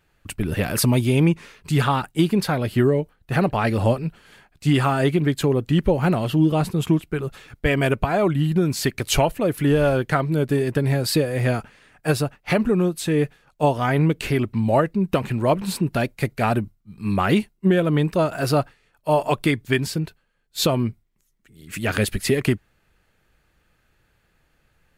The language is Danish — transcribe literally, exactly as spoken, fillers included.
spillet her. Altså Miami, de har ikke en Tyler Hero, det han har brækket hånden. De har ikke en Victor Oladipo, han er også ude resten af slutspillet. Bam Adebayo lignede en sæk kartofler i flere kampene af den her serie her. Altså, han blev nødt til at regne med Caleb Martin, Duncan Robinson, der ikke kan garde mig, mere eller mindre, altså, og, og Gabe Vincent, som jeg respekterer Gabe